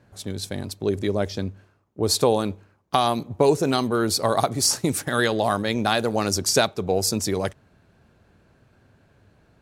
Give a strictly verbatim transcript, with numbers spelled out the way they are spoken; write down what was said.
Fox News fans believe the election was stolen. Um, both the numbers are obviously very alarming. Neither one is acceptable since the election.